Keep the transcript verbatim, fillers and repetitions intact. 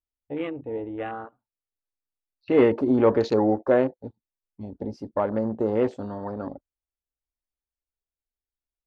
Está bien, debería, Sí, es que y lo que se busca es, eh, principalmente eso, ¿no? Bueno,